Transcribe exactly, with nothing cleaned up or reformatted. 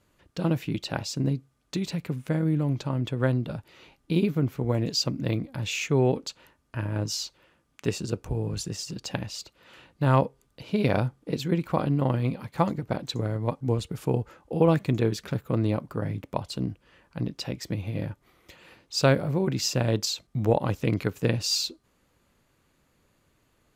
done a few tests, and they do take a very long time to render, even for when it's something as short as this is a pause, this is a test. Now here, it's really quite annoying. I can't go back to where I was before. All I can do is click on the upgrade button and it takes me here. So I've already said what I think of this.